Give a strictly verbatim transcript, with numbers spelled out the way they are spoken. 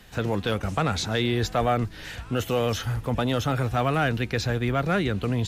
Hacer volteo de campanas. Ahí estaban nuestros compañeros Ángel Zabala, Enrique Saez Ibarra y Antonio